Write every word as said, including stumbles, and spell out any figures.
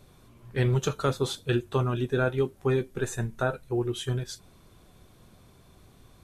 En muchos casos el tono literario puede presentar evoluciones.